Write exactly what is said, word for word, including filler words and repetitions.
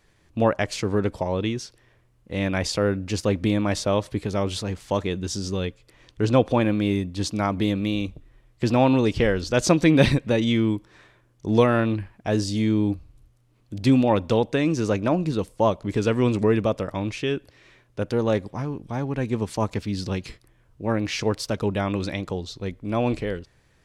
more extroverted qualities. And I started just like being myself because I was just like, fuck it. This is like, there's no point in me just not being me because no one really cares. That's something that, that you learn as you do more adult things is like, no one gives a fuck because everyone's worried about their own shit. That they're like, why, why would I give a fuck if he's like wearing shorts that go down to his ankles? Like, no one cares.